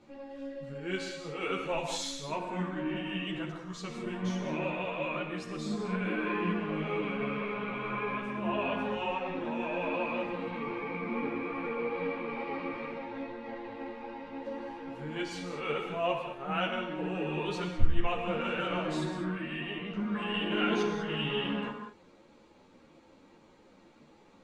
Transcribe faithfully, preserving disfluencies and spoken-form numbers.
This earth of suffering and crucifixion is the same earth of our mother. This earth of animals and primavera spring, green as green.